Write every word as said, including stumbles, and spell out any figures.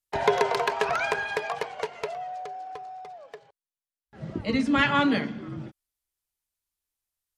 It is my honor